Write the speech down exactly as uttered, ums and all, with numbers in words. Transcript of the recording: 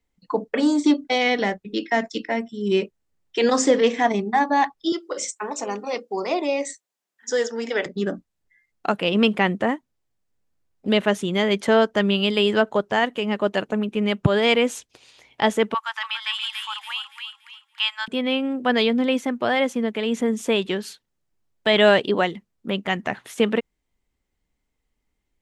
típico príncipe, la típica chica que, que no se deja de nada y pues estamos hablando de poderes. Eso es muy divertido. Ok, me encanta. Me fascina. De hecho, también he leído Acotar, que en Acotar también tiene poderes. Hace poco también leí For Wing, que no tienen, bueno, ellos no le dicen poderes, sino que le dicen sellos. Pero igual, me encanta. Siempre